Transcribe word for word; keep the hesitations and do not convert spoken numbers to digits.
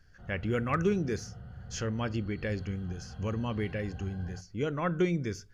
that you are not doing this. Sharma ji beta is doing this. Verma beta is doing this. You are not doing this.